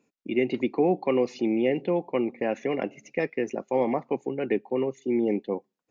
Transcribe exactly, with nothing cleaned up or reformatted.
Identificó conocimiento con creación artística, que es la forma más profunda de conocimiento.